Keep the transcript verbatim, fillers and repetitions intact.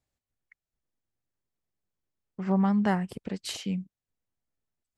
Vou mandar aqui pra ti.